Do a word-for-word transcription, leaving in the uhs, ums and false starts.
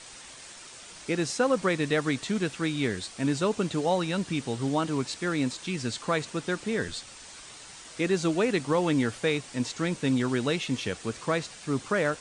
It is celebrated every two to three years and is open to all young people who want to experience Jesus Christ with their peers. It is a way to grow in your faith and strengthen your relationship with Christ through prayer,